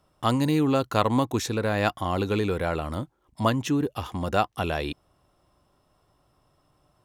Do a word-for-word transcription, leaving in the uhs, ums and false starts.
അങ്ങനെയുള്ള കർമ്മകുശലരായ ആളുകളിലൊരാളാണ് മൻസൂർ അഹമ്മദ അലായി.